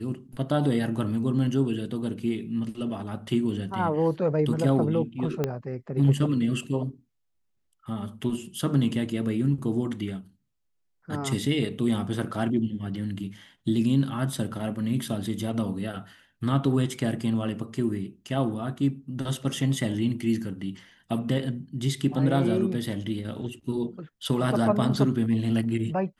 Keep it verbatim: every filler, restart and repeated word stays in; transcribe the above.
और पता तो है यार, घर में गवर्नमेंट जॉब हो जाए तो घर की मतलब हालात ठीक हो जाते हाँ हैं। वो तो है भाई, तो मतलब क्या सब हुआ लोग खुश हो कि जाते हैं एक उन तरीके से। सब ने उसको, हाँ तो सब ने क्या किया भाई, उनको वोट दिया अच्छे हाँ। से, तो यहाँ पे सरकार भी बनवा दी उनकी। लेकिन आज सरकार बने एक साल से ज्यादा हो गया, ना तो वो एच के आर केन वाले पक्के हुए। क्या हुआ कि दस परसेंट सैलरी इंक्रीज कर दी। अब दे- जिसकी पंद्रह हजार भाई रुपये सैलरी है उसको उस, सोलह उसका हजार पाँच सौ पंद्रह रुपये मिलने लग गई। भाई